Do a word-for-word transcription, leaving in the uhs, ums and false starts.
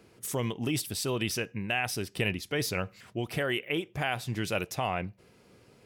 from leased facilities at NASA's Kennedy Space Center will carry eight passengers at a time.